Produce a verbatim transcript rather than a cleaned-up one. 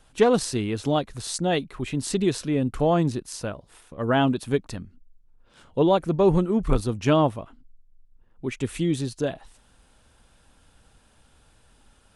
Jealousy is like the snake which insidiously entwines itself around its victim, or like the Pohon Upas of Java, which diffuses death.